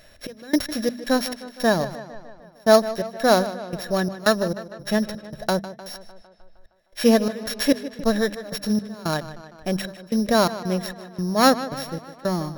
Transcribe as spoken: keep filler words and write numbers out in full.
She learns to distrust herself. Self-distrust makes one marvelous and gentle with others. She had learned to put her trust in God, and trust in God makes one marvelously strong.